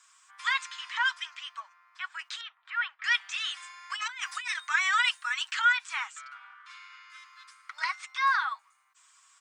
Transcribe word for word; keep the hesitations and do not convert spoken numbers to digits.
Let's keep helping people. If we keep doing good deeds, we might win the Bionic Bunny contest. Let's go!